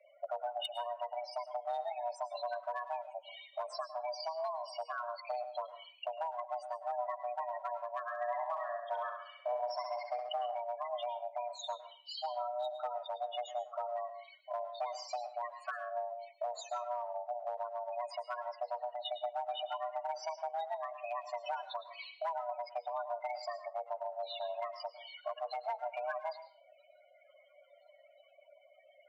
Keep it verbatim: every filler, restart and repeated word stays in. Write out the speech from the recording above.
Dopo quando ci sono le pressioni problemi, queste sono ancora mente, un sacco di soldi, si fa uno scritto che viene questa cosa da prendere, poi dobbiamo avere la macchina, e lo sa le scritture, i Vangeli, penso, siano ogni cosa di Gesù con chi ha sete, ha fame, il suo amore, quindi l'amore, grazie Padre, scritto dodici dodici, parlate pressioni problemi, ma anche grazie a Giorgio, io non ho scritto molto interessante questa trasmissione, grazie a tutti e due, perché guarda,